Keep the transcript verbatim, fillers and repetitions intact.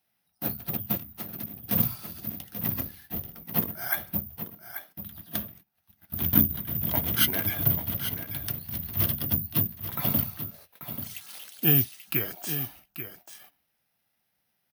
Oh, schnell, oh, schnell. Igitt, Igitt.